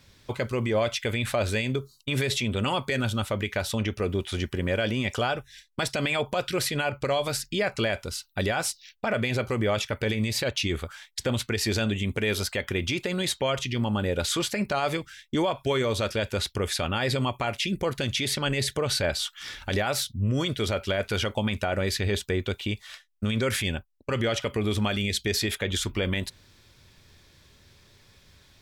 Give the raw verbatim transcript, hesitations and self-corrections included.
o que a Probiótica vem fazendo, investindo não apenas na fabricação de produtos de primeira linha, é claro, mas também ao patrocinar provas e atletas. Aliás, parabéns à Probiótica pela iniciativa. Estamos precisando de empresas que acreditem no esporte de uma maneira sustentável e o apoio aos atletas profissionais é uma parte importantíssima nesse processo. Aliás, muitos atletas já comentaram a esse respeito aqui no Endorfina. A Probiótica produz uma linha específica de suplementos